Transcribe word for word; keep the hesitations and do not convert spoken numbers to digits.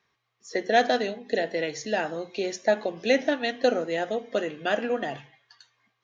Se trata de un cráter aislado que está completamente rodeado por el mar lunar.